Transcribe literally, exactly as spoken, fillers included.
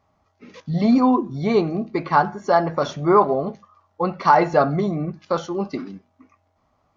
Liu Ying bekannte seine Verschwörung und Kaiser Ming verschonte ihn.